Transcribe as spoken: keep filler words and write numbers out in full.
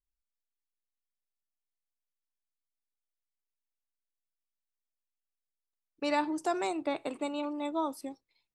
Mira, justamente él tenía un negocio